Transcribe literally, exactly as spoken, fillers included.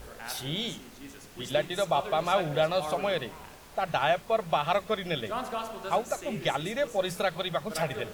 ছি ପିଲାଟିର ବାପା ମା ଉଡ଼ାଣ ସମୟରେ ତା ଡାଏପର ବାହାର କରିନେଲେ ଆଉ ତାକୁ ଗ୍ୟାଲିରେ ପରିସ୍ରା କରିବାକୁ ଛାଡ଼ିଦେଲେ।